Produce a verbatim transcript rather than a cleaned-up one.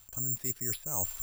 Come and see for yourself.